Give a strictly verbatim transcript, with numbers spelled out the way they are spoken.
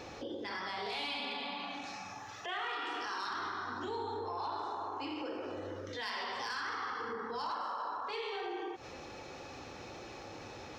Nagaland. Tribes are group of people. Tribes are group of people.